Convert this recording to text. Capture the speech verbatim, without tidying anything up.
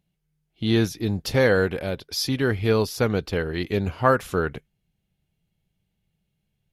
He is interred at Cedar Hill Cemetery in Hartford.